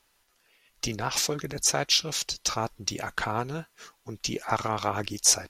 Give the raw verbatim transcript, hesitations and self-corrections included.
Die Nachfolger der Zeitschrift traten die Akane und die Araragi-Zeitschrift.